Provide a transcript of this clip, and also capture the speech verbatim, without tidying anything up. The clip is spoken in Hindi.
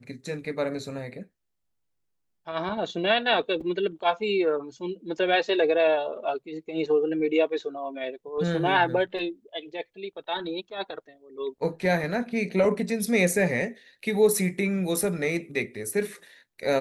किचन के बारे में सुना है क्या? हाँ हाँ, सुना है ना। क- मतलब काफी अ, सुन मतलब ऐसे लग रहा है, अ, किसी कहीं सोशल मीडिया पे सुना हो, मेरे को हम्म सुना हम्म है, हम्म। बट एग्जैक्टली पता नहीं है क्या करते हैं वो लोग। वो क्या है ना कि क्लाउड किचन्स में ऐसा है कि वो सीटिंग वो सब नहीं देखते, सिर्फ